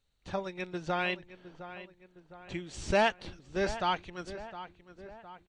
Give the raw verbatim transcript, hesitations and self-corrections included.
telling InDesign to set this document